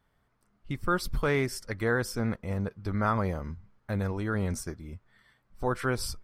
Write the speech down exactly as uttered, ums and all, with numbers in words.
He first placed a garrison in Dumalium, an Illyrian city, fortress